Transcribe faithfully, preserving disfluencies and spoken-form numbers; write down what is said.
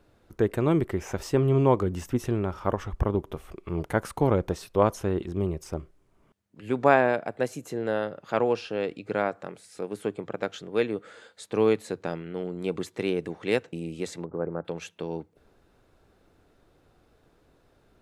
экономикой совсем немного действительно хороших продуктов. Как скоро эта ситуация изменится? Любая относительно хорошая игра там с высоким production value строится там, ну, не быстрее двух лет. И если мы говорим о том, что